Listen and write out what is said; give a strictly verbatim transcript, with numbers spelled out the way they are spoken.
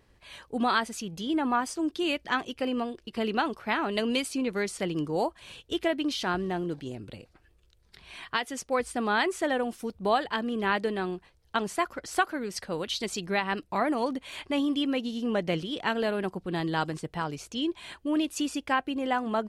Umaasa si Dee na masungkit ang ikalimang, ikalimang crown ng Miss Universe sa linggo, ikalabing siyam ng Nobyembre. At sa sports naman, sa larong football, aminado ng ang Socceroos coach na si Graham Arnold na hindi magiging madali ang laro ng koponan laban sa Palestine, ngunit sisikapin nilang mag